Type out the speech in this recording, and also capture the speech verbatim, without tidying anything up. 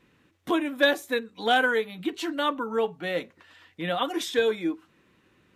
put invest in lettering and get your number real big. You know, I'm going to show you